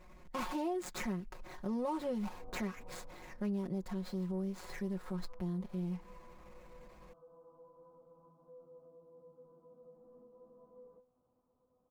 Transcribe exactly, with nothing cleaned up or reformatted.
A hair's track, a lot of tracks, rang out Natasha's voice through the frost-bound air.